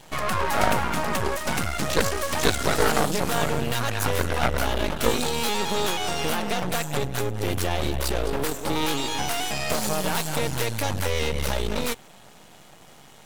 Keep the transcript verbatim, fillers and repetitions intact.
Um, just, just whether or not someone happened to have an ghost.